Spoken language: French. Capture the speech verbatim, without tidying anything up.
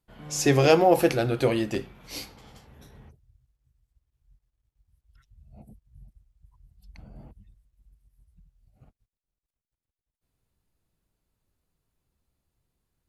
C'est vraiment en fait la notoriété.